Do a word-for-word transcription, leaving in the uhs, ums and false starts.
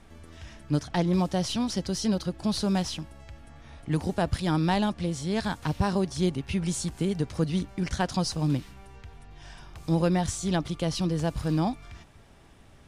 Notre alimentation, c'est aussi notre consommation. Le groupe a pris un malin plaisir à parodier des publicités de produits ultra transformés. On remercie l'implication des apprenants,